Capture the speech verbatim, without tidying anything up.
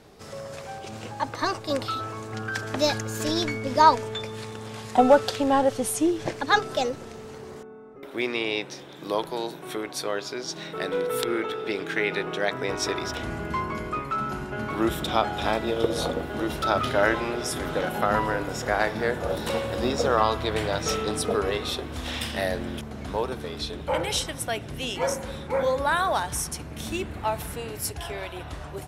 A pumpkin came. The seed, the yolk. And what came out of the seed? A pumpkin. We need local food sources and food being created directly in cities. Rooftop patios, rooftop gardens, we've got a farmer in the sky here. And these are all giving us inspiration and motivation. Initiatives like these will allow us to keep our food security with